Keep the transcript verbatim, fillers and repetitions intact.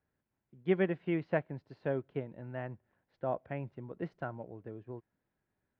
Give it a few seconds to soak in and then start painting. But this time what we'll do is we'll